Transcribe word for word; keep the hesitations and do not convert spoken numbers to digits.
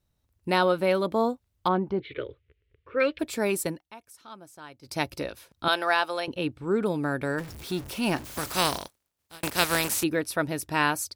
Now available on digital. Crow portrays an ex-homicide detective, unraveling a brutal murder he can't recall. Uncovering secrets from his past,